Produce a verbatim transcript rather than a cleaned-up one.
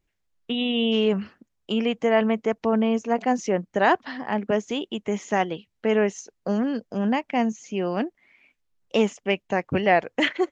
y, y literalmente pones la canción trap, algo así, y te sale, pero es un, una canción espectacular.